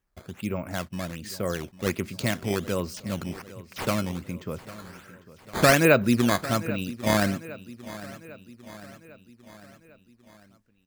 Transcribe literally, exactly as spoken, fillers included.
Like, you don't have money, sorry. Like, if you can't pay your bills, nobody's done anything to us. So I ended up leaving that company, and